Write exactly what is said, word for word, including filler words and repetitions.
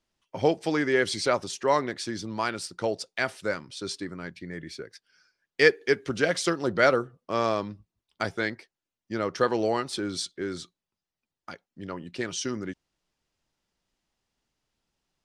hopefully the A F C South is strong next season, minus the Colts. F them, says Steven nineteen eighty-six. It it projects certainly better. Um, I think, you know, Trevor Lawrence is, is I, you know, you can't assume that he